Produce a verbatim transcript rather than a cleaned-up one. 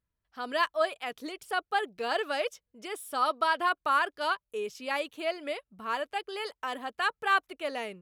हमरा ओहि एथलीटसभ पर गर्व अछि जे सभ बाधा पार कऽ एशियाइ खेलमे भारतक लेल अर्हता प्राप्त कयलनि।